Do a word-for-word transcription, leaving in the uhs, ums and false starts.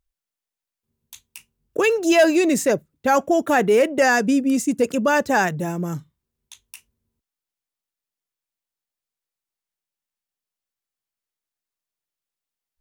Ƙungiyar UNICEF ta koka da yadda B B C ta ƙi ba ta dama.